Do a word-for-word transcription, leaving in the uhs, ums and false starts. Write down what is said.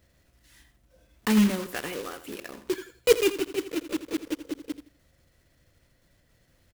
I know that I love you.